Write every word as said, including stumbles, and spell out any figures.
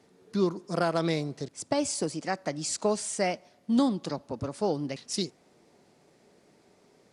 più raramente. Spesso si tratta di scosse non troppo profonde. Sì.